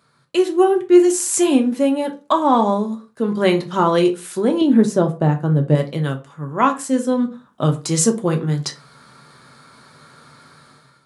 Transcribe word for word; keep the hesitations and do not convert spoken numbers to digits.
It won't be the same thing at all, complained Polly, flinging herself back on the bed in a paroxysm of disappointment.